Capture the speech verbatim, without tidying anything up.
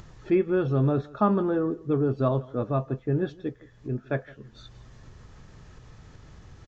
Fevers are most commonly the result of opportunistic infections.